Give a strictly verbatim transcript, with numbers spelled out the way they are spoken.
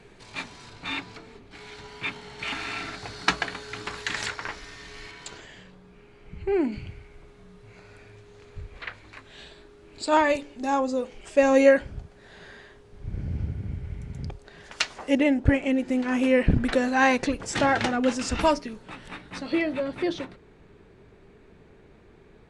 Hmm. Sorry, that was a failure. It didn't print anything out here because I had clicked start, but I wasn't supposed to. So here's the official